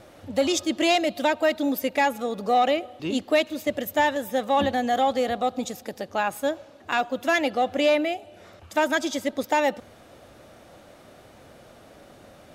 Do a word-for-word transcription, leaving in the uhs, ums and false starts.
Дали ще приеме това, което му се казва отгоре и което се представя за воля на народа и работническата класа? А ако това не го приеме, това значи, че се поставя